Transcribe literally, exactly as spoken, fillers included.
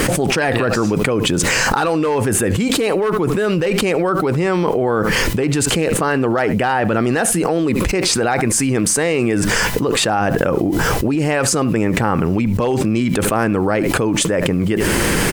awful track yes. record with coaches. I don't know if it's that he can't work with them, they can't work with him, or they just can't find the right guy. But, I mean, that's the only pitch that I can see him saying is, look, Shad, uh, we have something in common. We both need to find the right coach that can get